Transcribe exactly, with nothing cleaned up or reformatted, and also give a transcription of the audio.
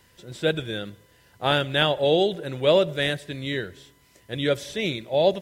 and said to them, I am now old and well advanced in years, and you have seen all the